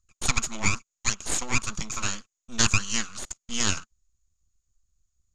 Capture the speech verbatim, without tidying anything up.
sounds more like swords and things that I never used. Yeah.